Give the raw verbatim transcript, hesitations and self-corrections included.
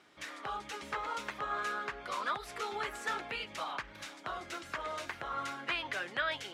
Open for fun. Gone old school with some bebop. Open for fun. Bingo nineteen